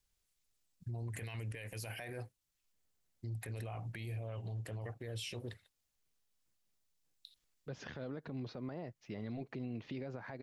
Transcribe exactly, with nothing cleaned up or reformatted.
ممكن أعمل بيها كذا حاجة. ممكن ألعب بيها، ممكن أروح بيها الشغل. بس خلي بالك المسميات، يعني ممكن في كذا حاجة